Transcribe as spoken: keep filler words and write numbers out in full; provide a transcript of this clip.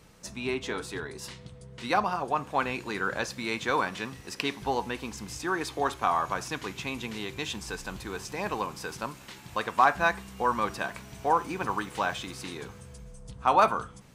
S V H O series. The Yamaha one point eight liter S V H O engine is capable of making some serious horsepower by simply changing the ignition system to a standalone system like a Vipec or Motec, or even a ReFlash E C U. However,